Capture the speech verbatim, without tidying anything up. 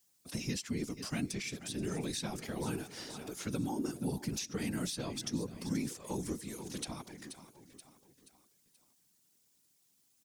the history of apprenticeships in early South Carolina, but for the moment we'll constrain ourselves to a brief overview of the topic.